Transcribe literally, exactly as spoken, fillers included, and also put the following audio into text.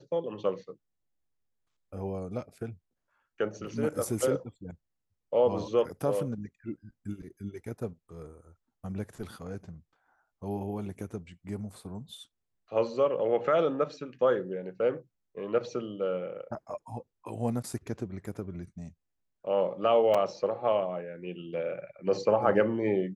ولا مسلسل؟ هو لا فيلم. كان سلسلة م- سلسلة أفلام. أفلام. اه اه بالظبط تعرف اه. إن اللي اللي, اللي كتب آه، مملكة الخواتم هو هو اللي كتب جيم اوف ثرونز. تهزر، هو فعلا نفس الطيب يعني، فاهم؟ يعني نفس ال هو هو نفس الكاتب اللي كتب الاتنين. اه لا هو الصراحة يعني ال... أنا الصراحة عجبني